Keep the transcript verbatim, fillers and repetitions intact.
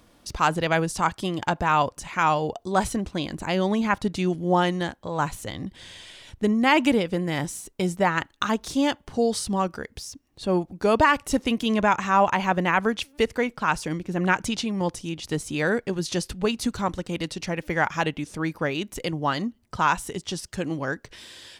positive, I was talking about how lesson plans, I only have to do one lesson. The negative in this is that I can't pull small groups. So go back to thinking about how I have an average fifth grade classroom because I'm not teaching multi-age this year. It was just way too complicated to try to figure out how to do three grades in one class. It just couldn't work.